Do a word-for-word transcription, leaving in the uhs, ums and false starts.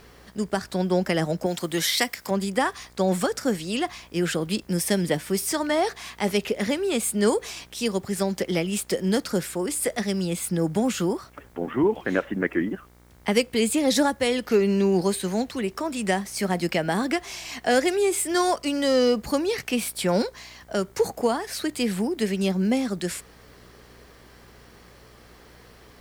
Nous partons donc à la rencontre de chaque candidat dans votre ville. Et aujourd'hui, nous sommes à Fos-sur-Mer avec Rémi Esnault qui représente la liste Notre Fos. Rémi Esnault, bonjour. Bonjour et merci de m'accueillir. Avec plaisir, et je rappelle que nous recevons tous les candidats sur Radio Camargue. Euh, Rémi Esnault, une première question. Euh, pourquoi souhaitez-vous devenir maire de Fos ?